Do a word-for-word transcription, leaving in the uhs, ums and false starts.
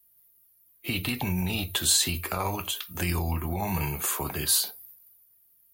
He didn't need to seek out the old woman for this.